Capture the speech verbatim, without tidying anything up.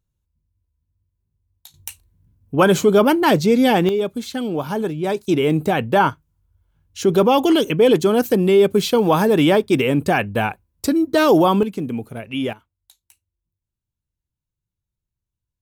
Wane shugaban Najeriya ne ya fi shan wahalar yaƙi da 'yan ta'adda? Shugaba Goodluck Ebele Jonathan ne ya fi shan wahalar yaƙi da 'yan ta'adda tun dawowa mulkin dimokuraɗiyya.